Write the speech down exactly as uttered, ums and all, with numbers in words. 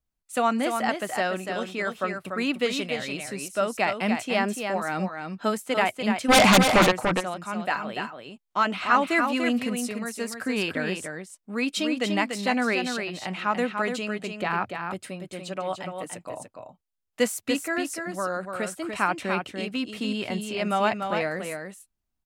So on this, so on this episode, episode, you'll hear, you'll from, hear from three visionaries, visionaries who spoke, who spoke at M T M's, M T M's forum, forum hosted, hosted at Intuit headquarters in Silicon Valley, Valley on how they're viewing consumers as creators, creators reaching, reaching the next, the next generation, generation, and how they're and bridging, how they're bridging the gap, the gap between, between digital, digital and, physical. and physical. The speakers, the speakers were Kristen Patrick, Patrick, E V P and C M O at Claire's,